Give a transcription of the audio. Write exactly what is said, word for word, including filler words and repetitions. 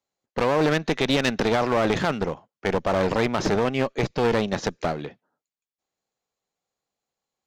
Probablemente querían entregarlo a Alejandro, pero para el rey macedonio esto era inaceptable.